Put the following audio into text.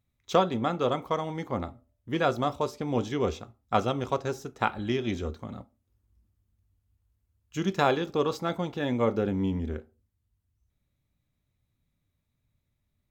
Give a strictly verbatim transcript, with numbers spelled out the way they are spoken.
چارلی من دارم کارمو میکنم. ویل از من خواست که مجری باشم. ازم میخواد حس تعلیق ایجاد کنم. جوری تعلیق درست نکن که انگار داره میمیره.